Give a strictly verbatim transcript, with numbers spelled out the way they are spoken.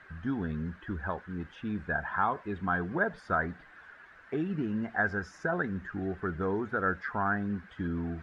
doing to help me achieve that? How is my website aiding as a selling tool for those that are trying to